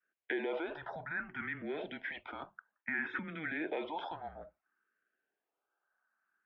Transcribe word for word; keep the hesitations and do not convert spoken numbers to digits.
Elle avait des problèmes de mémoire depuis peu, et elle somnolait à d'autres moments.